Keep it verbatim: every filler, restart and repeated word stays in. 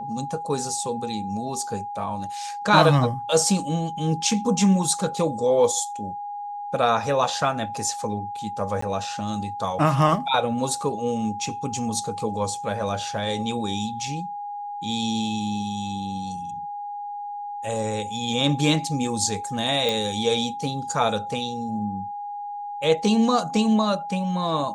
muita coisa sobre música e tal, né? Cara, Aham. assim, um, um tipo de música que eu gosto pra relaxar, né? Porque você falou que tava relaxando e tal. Aham. Cara, um, música, um tipo de música que eu gosto pra relaxar é New Age e, é, e Ambient Music, né? E aí tem, cara, tem. É, tem uma, tem uma, tem uma,